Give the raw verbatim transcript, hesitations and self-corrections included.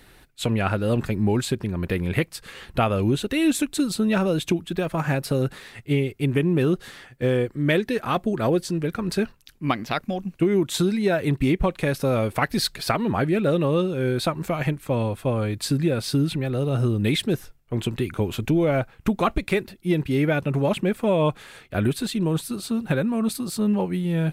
som jeg har lavet omkring målsætninger med Daniel Hecht, der har været ude. Så det er et stykke tid siden, jeg har været i studiet. Derfor har jeg taget øh, en ven med. Øh, Malte Arbo Lauridsen, velkommen til. Mange tak, Morten. Du er jo tidligere N B A-podcaster, faktisk sammen med mig. Vi har lavet noget øh, sammen førhen for, for et tidligere side, som jeg lavede, der hed Naismith punktum d k. Så du er, du er godt bekendt i N B A-verdenen, og du var også med for, jeg har lyst til at sige en måneds tid siden, halvanden måneds tid siden, hvor vi, øh,